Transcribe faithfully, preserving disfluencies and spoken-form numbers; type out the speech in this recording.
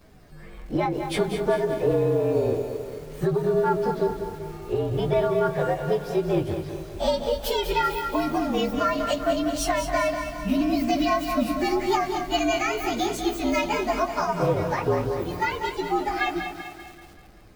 Yani çocukların e, zıvırından tutun, e, biberona kadar hepsi mevcut. E, bütçeye biraz uygun değil. Malum ekonomik şartlar günümüzde biraz çocukların kıyafetleri nedense genç kesimlerden daha pahalı oluyorlar. Bizler peki burada her